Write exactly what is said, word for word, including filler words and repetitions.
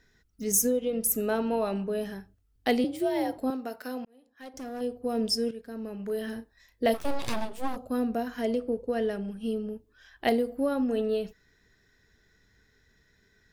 vizuri msimamo wa mbweha. Alijua ya kwamba kamwe hatawahi kuwa mzuri kama mbweha, lakini alijua kwamba halikukuwa la muhimu. Alikuwa mwenye